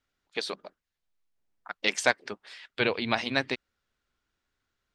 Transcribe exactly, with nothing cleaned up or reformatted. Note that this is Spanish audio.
Que eso, exacto. Pero imagínate